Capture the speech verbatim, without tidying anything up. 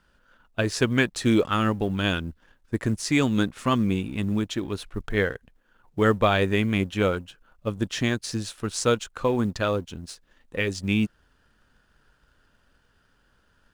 I submit to honorable men the concealment from me in which it was prepared, whereby they may judge of the chances for such co-intelligence as need